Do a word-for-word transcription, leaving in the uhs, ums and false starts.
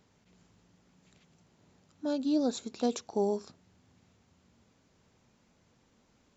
могила светлячков